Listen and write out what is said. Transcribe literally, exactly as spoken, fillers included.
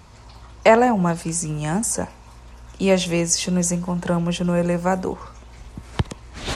Ela é uma vizinhança e às vezes nos encontramos no elevador.